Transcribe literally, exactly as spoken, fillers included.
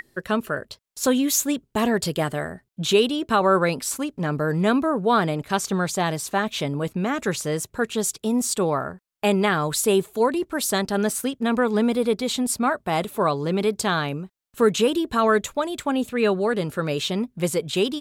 for comfort, so you sleep better together. J D Power ranks Sleep Number number one in customer satisfaction with mattresses purchased in-store. And now save forty percent on the Sleep Number Limited Edition Smart Bed for a limited time. For J D Power twenty twenty-three award information, visit j d